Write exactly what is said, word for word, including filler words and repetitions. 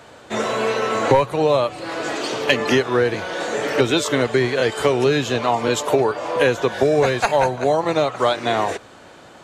Buckle up and get ready, because it's going to be a collision on this court as the boys are warming up right now.